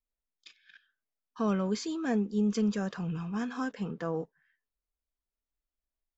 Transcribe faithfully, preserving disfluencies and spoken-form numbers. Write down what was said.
何老師問現正在銅鑼灣開平道